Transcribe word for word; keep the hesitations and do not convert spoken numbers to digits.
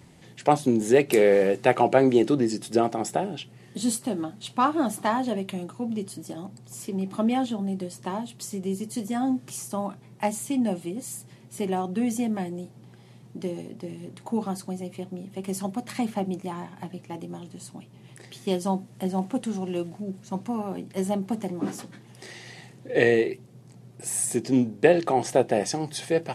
Je pense que tu me disais que tu accompagnes bientôt des étudiantes en stage. Justement. Je pars en stage avec un groupe d'étudiantes. C'est mes premières journées de stage. Puis c'est des étudiantes qui sont assez novices. C'est leur deuxième année de, de, de cours en soins infirmiers. Fait qu'elles ne sont pas très familières avec la démarche de soins. Puis elles n'ont elles ont pas toujours le goût. Elles sont pas, elles n'aiment pas tellement ça. Euh, c'est une belle constatation que tu fais